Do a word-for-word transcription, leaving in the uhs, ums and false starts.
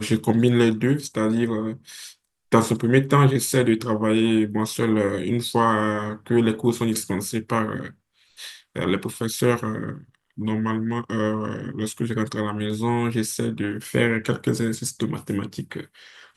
Je combine les deux, c'est-à-dire, euh, dans ce premier temps, j'essaie de travailler moi seul euh, une fois que les cours sont dispensés par euh, euh, les professeurs. Euh, normalement, euh, lorsque je rentre à la maison, j'essaie de faire quelques exercices de mathématiques